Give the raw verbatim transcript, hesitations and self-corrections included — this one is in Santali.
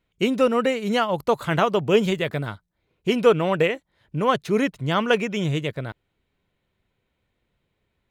ᱤᱧ ᱫᱚ ᱱᱚᱸᱰᱮ ᱤᱧᱟᱹᱜ ᱚᱠᱛᱚ ᱠᱷᱟᱸᱰᱟᱣ ᱫᱚ ᱵᱟᱹᱧ ᱦᱮᱡ ᱟᱠᱟᱱᱟ ! ᱤᱧ ᱫᱚ ᱱᱚᱸᱰᱮ ᱱᱚᱶᱟ ᱪᱩᱨᱤᱛ ᱧᱟᱢ ᱞᱟᱹᱜᱤᱫ ᱤᱧ ᱦᱮᱡ ᱟᱠᱟᱱᱟ ᱾